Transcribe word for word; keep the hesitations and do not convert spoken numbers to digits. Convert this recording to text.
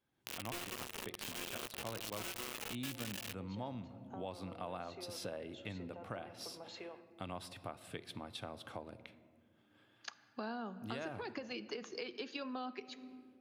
And often I fix my child's palate. Well, even the mum wasn't allowed to say in the press, an osteopath fixed my child's colic. Wow. Yeah. I'm surprised, because it, it's, it, if your market